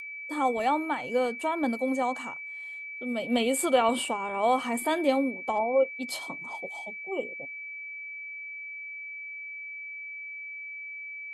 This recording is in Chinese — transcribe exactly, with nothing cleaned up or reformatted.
它我要买一个专门的公交卡，就每每一次都要刷，然后还三点五刀一程，好好贵的。